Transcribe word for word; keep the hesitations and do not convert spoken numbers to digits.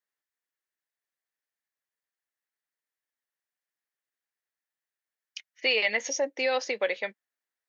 Sí, en ese sentido, sí, por ejemplo.